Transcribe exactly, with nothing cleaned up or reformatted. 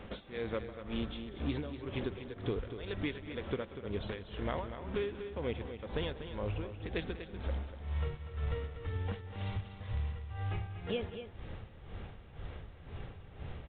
zabawić i znowu wrócić do tej lektury. Najlepiej jest lektura, która nie sobie trzymała, by pomyśleć się do basenia, co może, czy też do tej lektury. Jest, jest.